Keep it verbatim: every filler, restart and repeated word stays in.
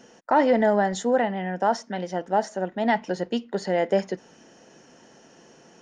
Kahjunõue on suurenenud astmeliselt vastavalt menetluse pikkusele ja tehtud